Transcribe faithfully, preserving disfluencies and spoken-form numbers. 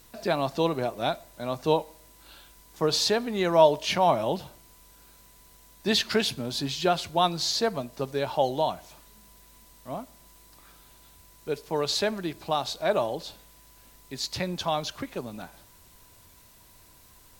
down, I thought about that, and I thought, for a seven-year-old child, this Christmas is just one-seventh of their whole life, right? But for a seventy-plus adult, it's ten times quicker than that.